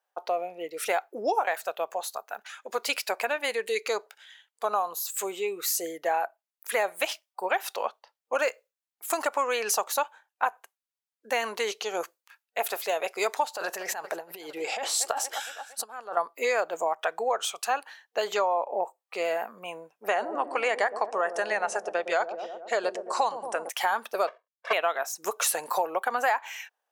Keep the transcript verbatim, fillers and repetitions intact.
av en video flera år efter att du har postat den. Och på TikTok kan en video dyka upp på någons For You-sida flera veckor efteråt. Och det funkar på Reels också, att den dyker upp efter flera veckor. Jag postade till exempel en video i höstas som handlade om Ödevarta gårdshotell, där jag och eh, min vän och kollega, copywritern Lena Zetterberg Björk, höll ett content camp. Det var tre dagars vuxenkollo kan man säga.